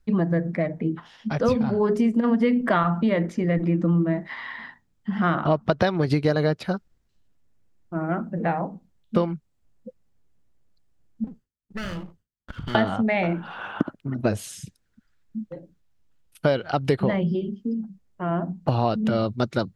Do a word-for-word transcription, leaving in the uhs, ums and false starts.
मदद करती। तो अच्छा। वो चीज ना मुझे काफी अच्छी लगी तुम में। और हाँ। पता है मुझे क्या लगा? अच्छा, हाँ बताओ। तुम। बस हाँ। मैं। बस। पर अब देखो, नहीं। हाँ। बहुत अ, मतलब